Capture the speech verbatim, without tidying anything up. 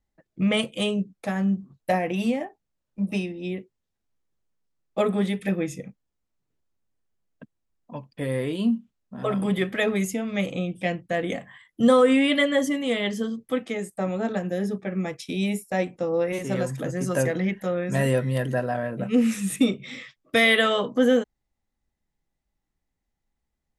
Me encantaría vivir Orgullo y Prejuicio. Ok. Orgullo y am, Prejuicio me encantaría. No vivir en ese universo porque estamos hablando de súper machista y todo eso, sí, las un clases poquito sociales y todo eso. medio mierda, la verdad. Sí, pero pues